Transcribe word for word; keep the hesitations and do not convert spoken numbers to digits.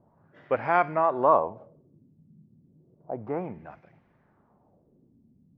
but have not love, I gain nothing.